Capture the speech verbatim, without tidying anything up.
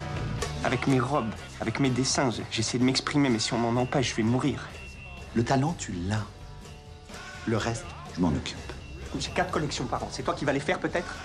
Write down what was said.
Avec mes robes, avec mes dessins, j'essaie de m'exprimer, mais si on m'en empêche, je vais mourir. Le talent, tu l'as. Le reste, je m'en occupe. J'ai quatre collections par an. C'est toi qui vas les faire, peut-être?